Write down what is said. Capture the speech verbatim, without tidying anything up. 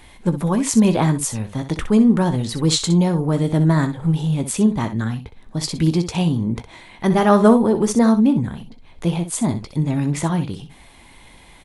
The voice made answer that the twin brothers wished to know whether the man whom he had seen that night was to be detained, and that although it was now midnight, they had sent in their anxiety.